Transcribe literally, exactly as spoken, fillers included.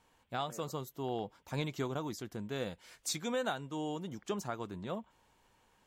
양학선 네. 선수도 당연히 기억을 하고 있을 텐데 지금의 난도는 육 점 사거든요.